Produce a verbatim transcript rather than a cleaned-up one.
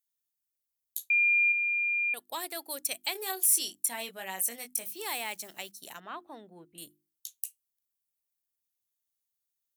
ƙwadago ta N L C ta yi barazanar tafiya yajin aiki a makon gobe.